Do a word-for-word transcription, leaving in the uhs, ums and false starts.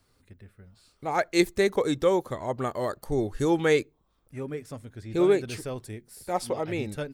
make a difference. Like if they got Udoka, I'm like, all right, cool. He'll make. He'll make something because he's done it to the Celtics. That's what I mean. He turned